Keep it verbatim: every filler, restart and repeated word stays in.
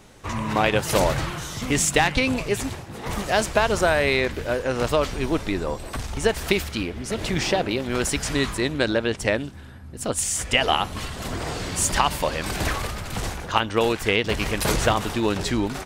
might have thought. His stacking isn't as bad as I as I thought it would be, though. He's at fifty. He's not too shabby. I mean, we're six minutes in, we're at level ten. It's not stellar. It's tough for him. Can't rotate like he can, for example, do on Tomb.